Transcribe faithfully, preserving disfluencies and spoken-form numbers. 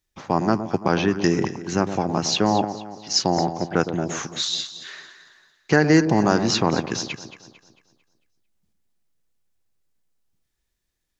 parfois même propager des informations qui sont complètement fausses. Quel est ton avis sur la question?